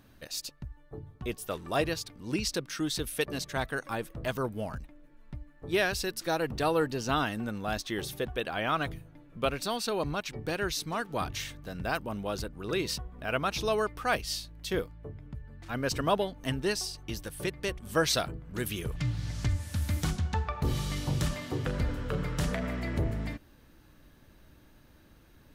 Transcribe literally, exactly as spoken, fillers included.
It's the lightest, least obtrusive fitness tracker I've ever worn. Yes, it's got a duller design than last year's Fitbit Ionic, but it's also a much better smartwatch than that one was at release, at a much lower price, too. I'm Mister Mobile, and this is the Fitbit Versa review.